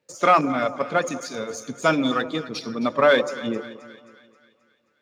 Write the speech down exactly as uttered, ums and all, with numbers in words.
Странно потратить, э, специальную ракету, чтобы направить и